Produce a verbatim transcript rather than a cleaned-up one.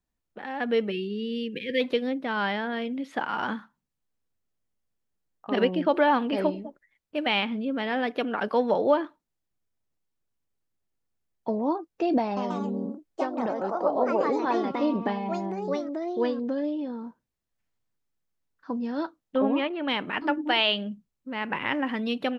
Ba bị bị bẻ tay chân á, trời ơi nó sợ. Ừ, Mày biết cái khúc đó không? Cái khúc thì cái bà hình như bà đó là trong đội cổ vũ á. ủa cái bà trong đội cổ vũ hay là cái bà quen với quen với ờ, không nhớ. Tôi không Ủa nhớ nhưng mà bả tóc vàng và bả là hình như trong